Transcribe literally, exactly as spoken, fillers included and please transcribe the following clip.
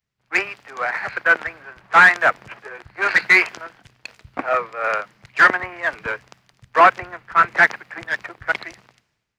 Read to a half a dozen things and signed up. The unification of uh, Germany and the broadening of contacts between our two countries.